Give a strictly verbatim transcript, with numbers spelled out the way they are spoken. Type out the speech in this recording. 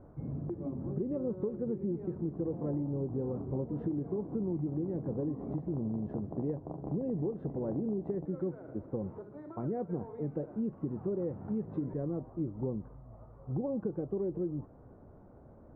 Примерно столько же финских мастеров раллийного дела. Латыши и литовцы, на удивление, оказались в численном меньшинстве. Ну и больше половины участников – эстонцы. Понятно, это их территория, их чемпионат, их гонка. Гонка, которая традиционно